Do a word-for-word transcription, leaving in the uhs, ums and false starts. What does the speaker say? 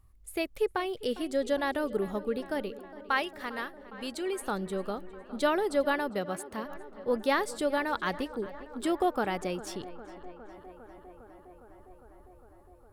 ସେଥିପାଇଁ ଏହି ଯୋଜନାର ଗୃହଗୁଡ଼ିକରେ ପାଇଖାନା, ବିଜୁଳି ସଂଯୋଗ, ଜଳ ଯୋଗାଣ ବ୍ୟବସ୍ଥା ଓ ଗ୍ୟାସ୍ ଯୋଗାଣ ଆଦିକୁ ଯୋଗ କରାଯାଇଛି ।